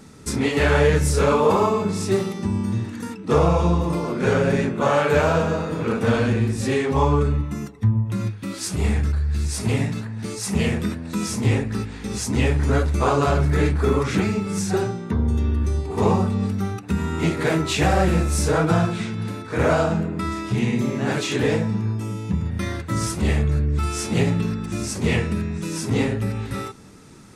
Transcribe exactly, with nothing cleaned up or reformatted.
Сменяется осень долгой полярной зимой. Снег, снег, снег, снег, снег над палаткой кружится. Вот и кончается наш краткий ночлег. Снег, снег, снег, снег,